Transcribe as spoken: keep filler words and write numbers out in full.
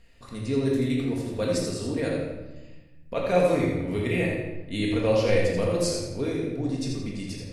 не делает великого футболиста заурядным. Пока вы в игре и продолжаете бороться, вы будете победителем.